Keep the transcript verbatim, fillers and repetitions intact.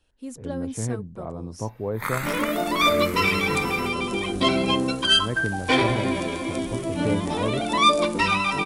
He's blowing soap المشاهد على bubbles. نطاق واسع، أماكن نفسها تنتقل فيها المعارك.